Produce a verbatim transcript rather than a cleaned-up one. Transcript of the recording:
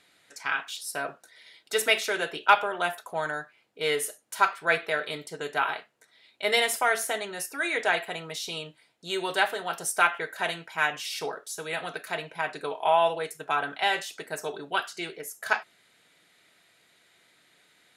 attached. So just make sure that the upper left corner is tucked right there into the die. And then as far as sending this through your die cutting machine, you will definitely want to stop your cutting pad short. So we don't want the cutting pad to go all the way to the bottom edge, because what we want to do is cut